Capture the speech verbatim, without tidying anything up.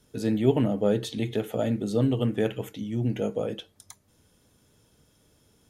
Bei Seniorenarbeit legt der Verein besonderen Wert auf die Jugendarbeit.